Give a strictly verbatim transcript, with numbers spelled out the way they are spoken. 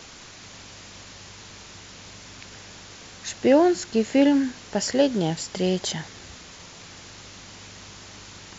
шпионский фильм последняя встреча